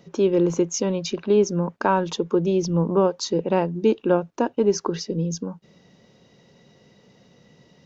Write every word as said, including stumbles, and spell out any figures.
attive le sezioni ciclismo, calcio, podismo, bocce, rugby, lotta ed escursionismo.